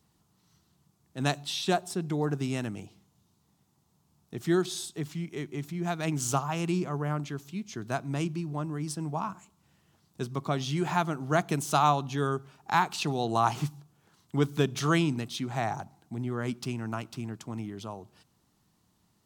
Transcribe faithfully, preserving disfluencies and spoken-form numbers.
And that shuts a door to the enemy. If you're if you if you have anxiety around your future, that may be one reason why. Is because you haven't reconciled your actual life with the dream that you had when you were eighteen or nineteen or twenty years old.